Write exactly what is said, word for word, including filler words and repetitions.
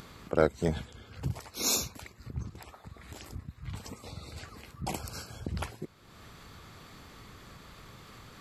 Por aquí.